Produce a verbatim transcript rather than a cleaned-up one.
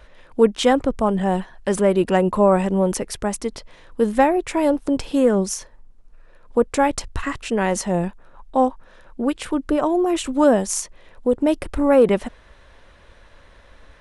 would jump upon her, as Lady Glencora had once expressed it, with very triumphant heels, would try to patronize her, or, which would be almost worse, would make a parade of